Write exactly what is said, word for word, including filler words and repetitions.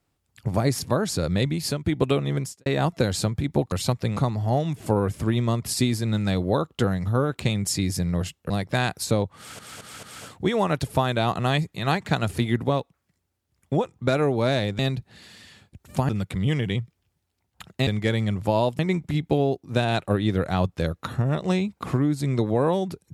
vice versa. Maybe some people don't even stay out there. Some people or something come home for a three-month season and they work during hurricane season or like that. So we wanted to find out, and I and I kind of figured, well, what better way than finding the community and getting involved, finding people that are either out there currently cruising the world,